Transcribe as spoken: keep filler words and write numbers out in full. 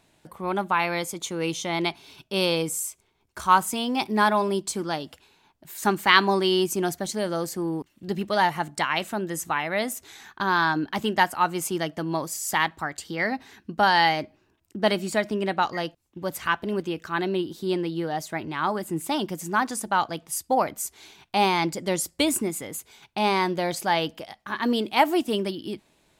The coronavirus situation is causing not only to like some families, you know, especially those who, the people that have died from this virus. Um, I think that's obviously like the most sad part here. But but if you start thinking about like what's happening with the economy here in the U S right now, it's insane because it's not just about like the sports, and there's businesses, and there's like, I mean, everything that you,